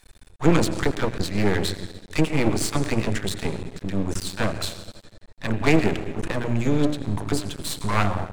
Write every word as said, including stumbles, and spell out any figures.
Remus pricked up his ears, thinking it was something interesting to do with sex, and waited with an amused, inquisitive smile